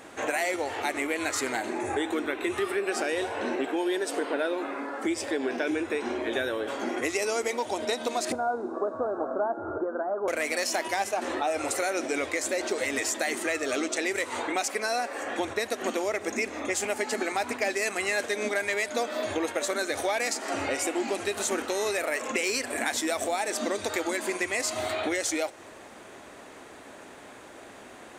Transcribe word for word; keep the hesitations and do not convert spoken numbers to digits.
traigo a nivel nacional. ¿Y contra quién te enfrentas a él? ¿Y cómo vienes preparado física y mentalmente el día de hoy? El día de hoy vengo contento, más que nada dispuesto a demostrar que Draego regresa a casa a demostrar de lo que está hecho el Style Fly de la lucha libre. Y más que nada contento, como te voy a repetir, es una fecha emblemática. El día de mañana tengo un gran evento con las personas de Juárez. Estoy muy contento sobre todo de, de ir a Ciudad Juárez. Pronto que voy el fin de mes, voy a Ciudad Juárez.